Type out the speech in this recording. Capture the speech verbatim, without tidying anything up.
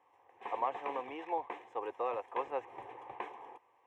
Amarse a uno mismo sobre todas las cosas.